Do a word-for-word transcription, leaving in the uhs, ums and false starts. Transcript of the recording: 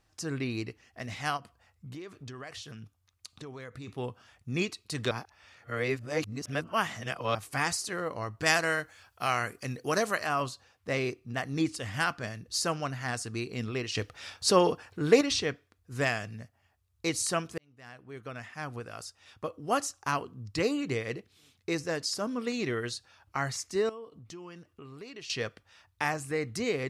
to lead and help give direction to where people need to go, or if they or faster or better, or and whatever else they that needs to happen, someone has to be in leadership. So leadership then is something that we're going to have with us. But what's outdated is that some leaders are still doing leadership as they did